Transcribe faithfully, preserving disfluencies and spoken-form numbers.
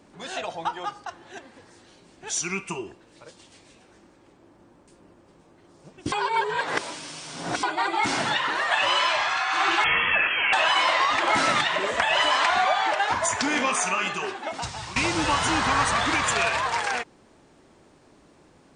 むしろ本業です。すると机がスライド、クリームバズーカが炸裂。